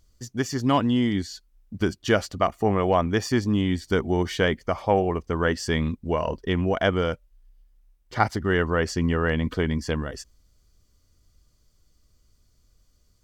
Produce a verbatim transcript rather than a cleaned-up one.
this is not news that's just about Formula One. This is news that will shake the whole of the racing world in whatever category of racing you're in, including sim racing.